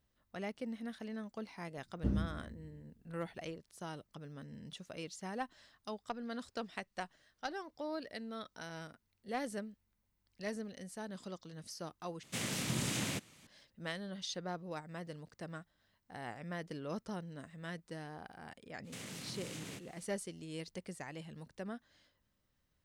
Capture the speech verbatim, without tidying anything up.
ولكن نحن خلينا نقول حاجة قبل ما نروح لأي اتصال، قبل ما نشوف أي رسالة، أو قبل ما نختم حتى، خلينا نقول إنه آه لازم لازم الإنسان يخلق لنفسه، أو بما أنه الشباب هو عماد المجتمع، آه عماد الوطن، عماد آه يعني الشيء الأساسي اللي يرتكز عليه المجتمع.